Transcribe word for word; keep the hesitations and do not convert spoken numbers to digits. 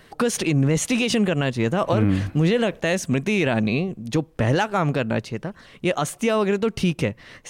Focused investigation करना चाहिए था। और मुझे लगता है स्मृति ईरानी जो पहला काम करना चाहिए था, ये अस्थिया वगैरह तो ठीक है,